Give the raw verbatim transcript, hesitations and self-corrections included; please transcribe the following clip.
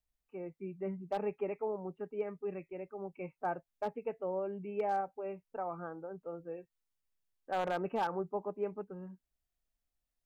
que sí necesita, requiere como mucho tiempo y requiere como que estar casi que todo el día pues trabajando, entonces la verdad me quedaba muy poco tiempo, entonces